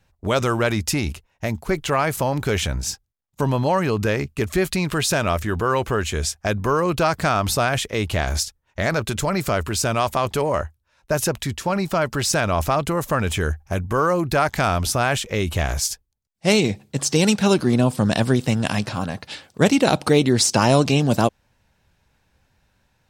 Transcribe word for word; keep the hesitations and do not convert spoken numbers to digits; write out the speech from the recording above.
weather-ready teak, and quick-dry foam cushions. For Memorial Day, get fifteen percent off your Burrow purchase at burrow.com slash ACAST and up to twenty-five percent off outdoor. That's up to twenty-five percent off outdoor furniture at burrow.com slash ACAST. Hey, it's Danny Pellegrino from Everything Iconic. Ready to upgrade your style game without...